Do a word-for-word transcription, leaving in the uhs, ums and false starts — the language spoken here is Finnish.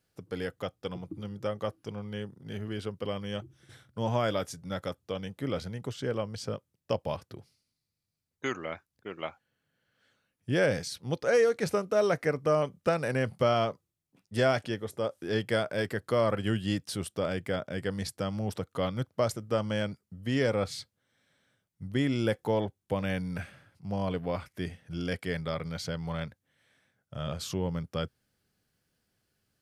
peliä kattonut, mutta ne mitä on kattonut, niin, niin hyvin se on pelannut ja nuo highlightsit nää kattoo, niin kyllä se niin kuin siellä on, missä tapahtuu. Kyllä, kyllä. Jees, mutta ei oikeastaan tällä kertaa tän enempää jääkiekosta eikä, eikä kaarjujitsusta eikä, eikä mistään muustakaan. Nyt päästetään meidän vieras Ville Kolppanen, maalivahti, legendaarinen semmoinen äh, Suomen tai